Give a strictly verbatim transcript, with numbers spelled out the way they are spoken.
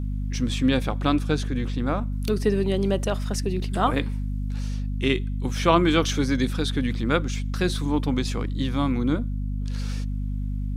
je me suis mis à faire plein de fresques du climat. Donc tu es devenu animateur fresques du climat. Oui. Et au fur et à mesure que je faisais des fresques du climat, je suis très souvent tombé sur Yvain Mouneux.